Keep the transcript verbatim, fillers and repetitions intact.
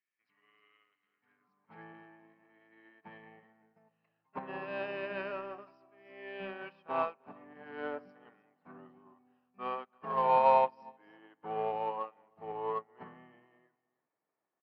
Their spear shall pierce him through, the cross be borne for me.